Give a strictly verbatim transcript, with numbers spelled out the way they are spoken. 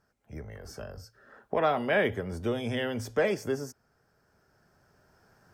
Yumio says. What are Americans doing here in space? This is